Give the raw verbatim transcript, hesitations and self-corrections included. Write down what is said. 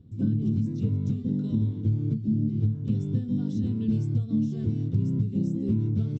Panie list dziewczynko, jestem waszym listonoszem. Listy, listy wam